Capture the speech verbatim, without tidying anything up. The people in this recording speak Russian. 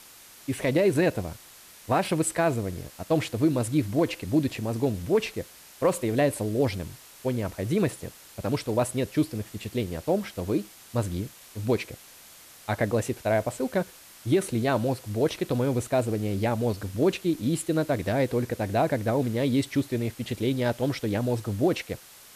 Исходя из этого, ваше высказывание о том, что вы мозги в бочке, будучи мозгом в бочке, просто является ложным по необходимости, потому что у вас нет чувственных впечатлений о том, что вы мозги в бочке. А как гласит вторая посылка, если я мозг в бочке, то мое высказывание «я мозг в бочке» истинно тогда и только тогда, когда у меня есть чувственные впечатления о том, что я мозг в бочке.